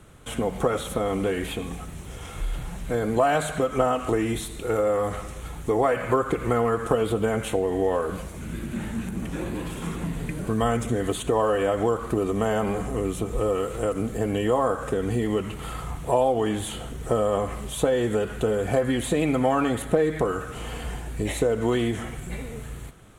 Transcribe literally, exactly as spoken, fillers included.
National Press Foundation. And last but not least, uh, the White Burkett Miller Presidential Award. Reminds me of a story. I worked with a man who was uh, in, in New York, and he would always uh, say that, uh, have you seen the morning's paper? He said, we